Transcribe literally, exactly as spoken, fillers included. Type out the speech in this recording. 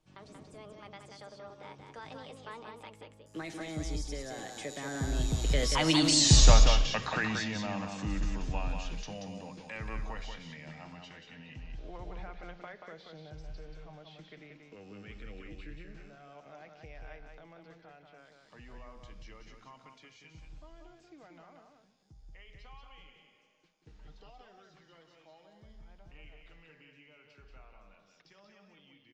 I'm just doing my best to show the world that gluttony is fun and sexy. My friends used to uh, trip out on me because I would eat such a crazy amount of food for lunch. I told them, don't ever question me on how much I can eat. What would happen if I questioned as to how much you could eat? Well, we're making a wager here? No, I can't. I, I'm under contract. Are you allowed to judge a competition? Oh, I don't see why not. Hey, Tommy! I thought I heard you guys calling me. Hey, come here, dude. You gotta trip out on this. Tell him what you do.